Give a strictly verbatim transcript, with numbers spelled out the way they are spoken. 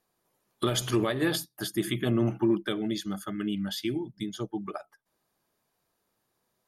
Les troballes testifiquen un protagonisme femení massiu dins el poblat.